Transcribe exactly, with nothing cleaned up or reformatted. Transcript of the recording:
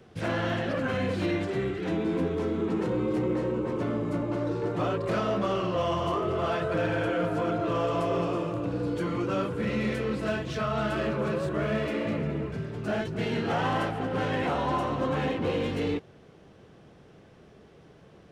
And crazy to do. But come along, my barefoot love, to the fields that shine with spring. Let me laugh and play all the way knee deep.